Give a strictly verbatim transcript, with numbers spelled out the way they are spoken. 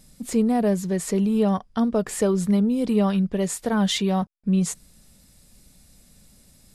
Si ne razveselijo, ampak se vznemirijo in prestrašijo, misli.